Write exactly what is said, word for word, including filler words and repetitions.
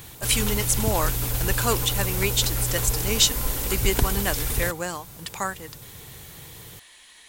A few minutes more, and the coach, having reached its destination, they bid one another farewell and parted.